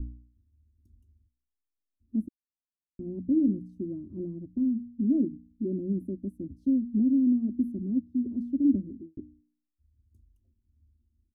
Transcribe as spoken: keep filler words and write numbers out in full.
ya bayyana cewa a Laraba yau yanayin zai kasance na rana bisa maki ashirin da hudu.